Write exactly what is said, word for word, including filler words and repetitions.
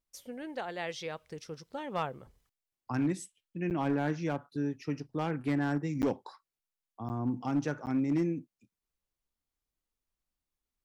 sütünün de alerji yaptığı çocuklar var mı? Anne sütünün alerji yaptığı çocuklar genelde yok. Um, ancak annenin